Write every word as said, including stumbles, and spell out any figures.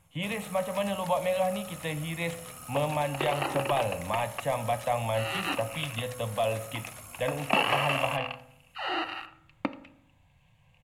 Hiris macam mana lobak merah ni? Kita hiris memanjang tebal macam batang mancis, tapi dia tebal sikit. Dan untuk bahan-bahan